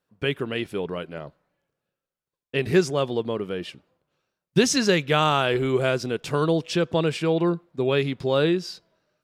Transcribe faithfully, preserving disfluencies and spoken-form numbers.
Baker Mayfield right now and his level of motivation. This is a guy who has an eternal chip on his shoulder, the way he plays.